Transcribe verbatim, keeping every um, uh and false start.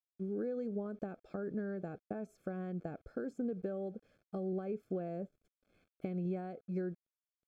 really want that partner, that best friend, that person to build a life with, and yet you're